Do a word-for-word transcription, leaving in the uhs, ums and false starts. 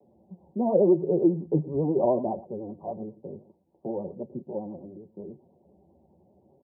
No, it was, it, it's really all about creating a positive space for the people in the industry.